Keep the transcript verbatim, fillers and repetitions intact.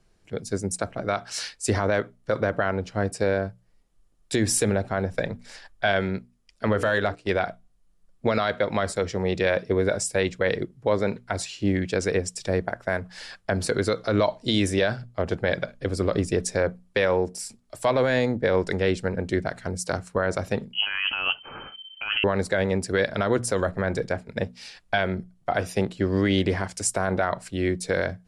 influencers and stuff like that, see how they built their brand and try to do similar kind of thing. Um, and we're very lucky that when I built my social media, it was at a stage where it wasn't as huge as it is today back then. Um, so it was a, a lot easier, I'd admit that it was a lot easier to build a following, build engagement and do that kind of stuff. Whereas I think everyone is going into it, and I would still recommend it definitely. Um, but I think you really have to stand out for you to